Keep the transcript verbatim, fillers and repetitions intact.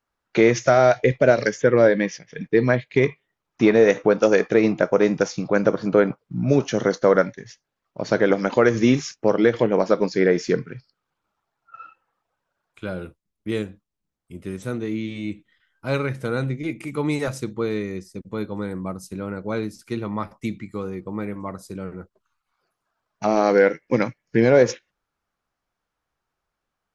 que esta es para reserva de mesas. El tema es que tiene descuentos de treinta, cuarenta, cincuenta por ciento en muchos restaurantes. O sea que los mejores deals por lejos los vas a conseguir ahí siempre. Claro, bien, interesante. ¿Y hay restaurante? ¿Qué, qué comida se puede, se puede comer en Barcelona? ¿Cuál es, qué es lo más típico de comer en Barcelona? A ver, bueno, primero es